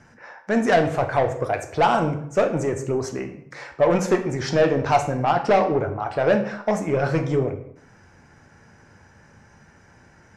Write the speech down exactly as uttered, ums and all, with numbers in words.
Wenn Sie einen Verkauf bereits planen, sollten Sie jetzt loslegen. Bei uns finden Sie schnell den passenden Makler oder Maklerin aus Ihrer Region.